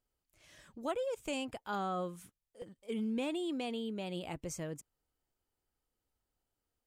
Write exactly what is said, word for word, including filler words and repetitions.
What do you think of in many, many, many episodes?